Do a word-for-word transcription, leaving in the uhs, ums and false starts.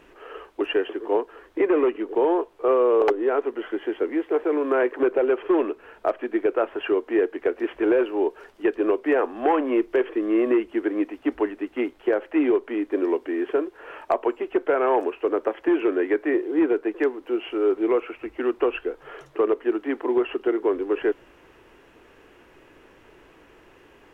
ουσιαστικό, είναι λογικό ε, οι άνθρωποι της Χρυσής Αυγής να θέλουν να εκμεταλλευτούν αυτή την κατάσταση η οποία επικρατεί στη Λέσβο, για την οποία μόνη υπεύθυνη είναι η κυβερνητική πολιτική και αυτοί οι οποίοι την υλοποίησαν. Από εκεί και πέρα όμως το να ταυτίζουν, γιατί είδατε και τους δηλώσεις του κ. Τόσκα, του αναπληρωτή Υπουργού Εσωτερικών, δημοσία